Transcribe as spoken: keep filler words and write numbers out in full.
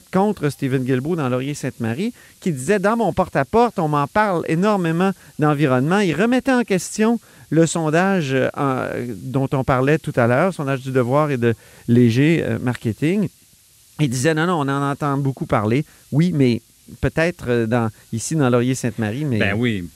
contre Stephen Guilbeault dans Laurier-Sainte-Marie, qui disait « Dans mon porte-à-porte, on m'en parle énormément d'environnement. » Il remettait en question le sondage euh, dont on parlait tout à l'heure, sondage du Devoir et de Léger euh, Marketing. Il disait « Non, non, on en entend beaucoup parler. Oui, mais peut-être dans, ici dans Laurier-Sainte-Marie. » mais... Ben oui,